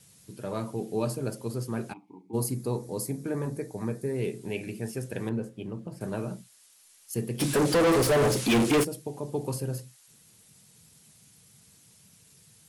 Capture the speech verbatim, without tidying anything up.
su trabajo o hace las cosas mal a propósito o simplemente comete negligencias tremendas y no pasa nada, se te quitan todas las ganas y empiezas poco a poco a ser así.